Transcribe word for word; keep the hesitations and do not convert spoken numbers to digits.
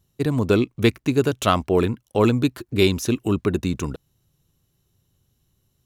രണ്ടായിരം മുതൽ വ്യക്തിഗത ട്രാംപോളിൻ ഒളിമ്പിക് ഗെയിംസിൽ ഉൾപ്പെടുത്തിയിട്ടുണ്ട്.